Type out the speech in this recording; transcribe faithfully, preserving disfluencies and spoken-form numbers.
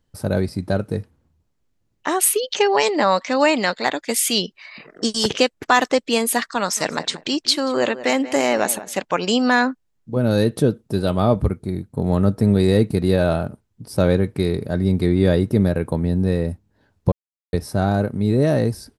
pasar a visitarte. Ah, sí, qué bueno, qué bueno, claro que sí. ¿Y qué parte piensas conocer? ¿Machu Picchu de repente? ¿Vas a pasar por Lima? Bueno, de hecho te llamaba porque como no tengo idea y quería saber que alguien que vive ahí que me recomiende por empezar. Mi idea es